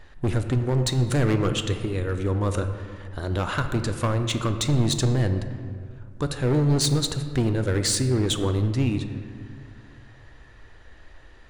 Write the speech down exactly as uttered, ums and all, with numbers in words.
We have been wanting very much to hear of your mother, and are happy to find she continues to mend, but her illness must have been a very serious one indeed.